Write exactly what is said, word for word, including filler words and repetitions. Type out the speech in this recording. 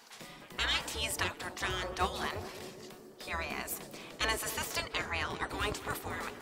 I T's Doctor John Dolan, here he is, and his assistant Ariel are going to perform